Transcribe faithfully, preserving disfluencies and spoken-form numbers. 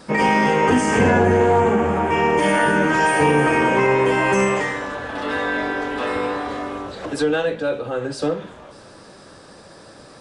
Is there an anecdote behind this one?